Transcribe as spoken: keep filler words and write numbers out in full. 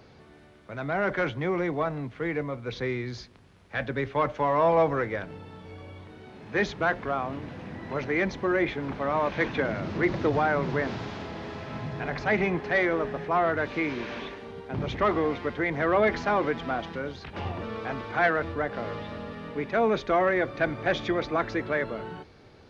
When America's newly won freedom of the seas had to be fought for all over again. This background was the inspiration for our picture, Reap the Wild Wind, an exciting tale of the Florida Keys and the struggles between heroic salvage masters and pirate wreckers. We tell the story of tempestuous Loxy Claiborne,